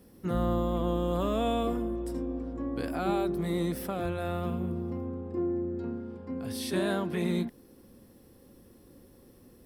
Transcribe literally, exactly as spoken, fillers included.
נאות בעד מפעליו אשר בי